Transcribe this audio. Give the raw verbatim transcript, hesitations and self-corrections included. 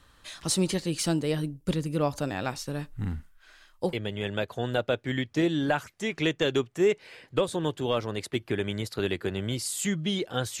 Alltså mitt hjärta gick sönder, jag började gråta när jag läste det. Mm. Emmanuel Macron n'a pas pu lutter, l'article est adopté. Dans son entourage, on explique que le ministre de l'économie subit un